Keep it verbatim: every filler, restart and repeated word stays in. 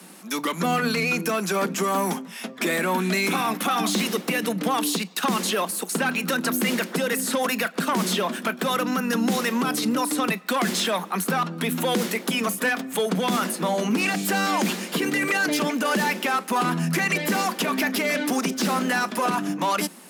누가 멀리 던져줘 괴로우니 펑펑 시도 때도 없이 터져 속삭이던 잡생각들의 소리가 커져 발걸음은 내 문에 마치 노선에 걸쳐 I'm stopped before taking a step for once 몸이라도 힘들면 좀 덜 할까봐 괜히 더 격하게 부딪혔나봐 머리